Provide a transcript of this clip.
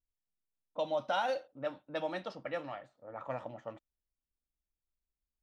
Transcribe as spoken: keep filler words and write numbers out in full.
como tal, de, de momento superior no es. Las cosas como son.